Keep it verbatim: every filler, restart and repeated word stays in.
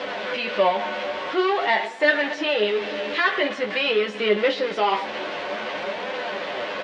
people who at seventeen happened to be, as the admissions officer